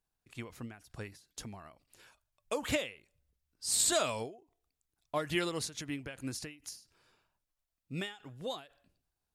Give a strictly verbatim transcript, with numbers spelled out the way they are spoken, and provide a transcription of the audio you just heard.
pick you up from Matt's place tomorrow. Okay, so our dear little sister being back in the States, Matt, what